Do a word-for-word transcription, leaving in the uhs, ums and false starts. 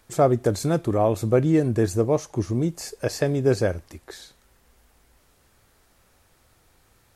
Els seus hàbitats naturals varien des de boscos humits a semidesèrtics.